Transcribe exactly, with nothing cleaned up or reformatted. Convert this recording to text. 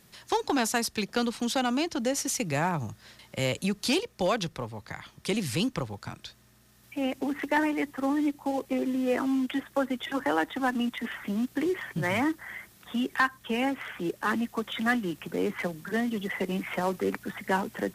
Vamos começar explicando o funcionamento desse cigarro é, e o que ele pode provocar, o que ele vem provocando. É, o cigarro eletrônico, ele é um dispositivo relativamente simples, uhum. né? Que aquece a nicotina líquida. Esse é o grande diferencial dele para o cigarro tradicional.